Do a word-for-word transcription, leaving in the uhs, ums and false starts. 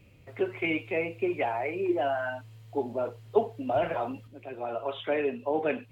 Trước khi cái cái giải uh, quần vợt Úc mở rộng, người ta gọi là Australian Open,